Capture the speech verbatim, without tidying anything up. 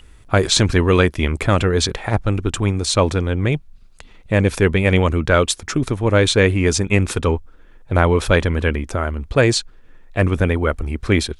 I simply relate the encounter as it happened between the Sultan and me, and if there be anyone who doubts the truth of what I say, he is an infidel, and I will fight him at any time and place, and with any weapon he pleases.